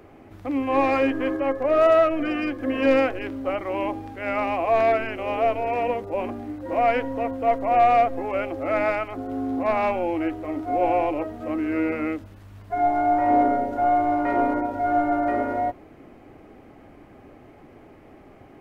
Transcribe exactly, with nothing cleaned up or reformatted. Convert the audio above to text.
Naisista kallis miehistä rohkea aina hän olkoon, taistasta kaatuen hän, kaunis on kuolossa mies.